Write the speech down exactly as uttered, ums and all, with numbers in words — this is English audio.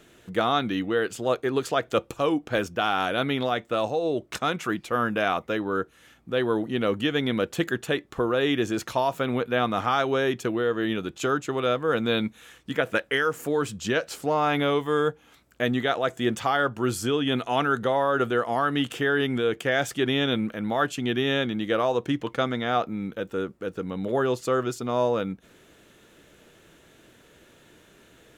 Gandhi, where it's lo- it looks like the Pope has died. I mean, like the whole country turned out. They were, they were, you know, giving him a ticker tape parade as his coffin went down the highway to wherever, you know, the church or whatever. And then you got the Air Force jets flying over, and you got like the entire Brazilian honor guard of their army carrying the casket in and, and marching it in, and you got all the people coming out and at the at the memorial service and all. And